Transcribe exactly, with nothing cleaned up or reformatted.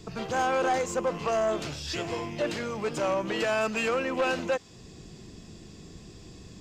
In paradise up above, if you would tell me I'm the only one that